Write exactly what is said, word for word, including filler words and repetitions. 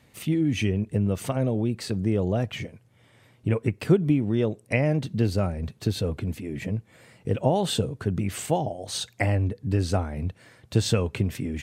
fusion in the final weeks of the election. You know, it could be real and designed to sow confusion. It also could be false and designed to sow confusion.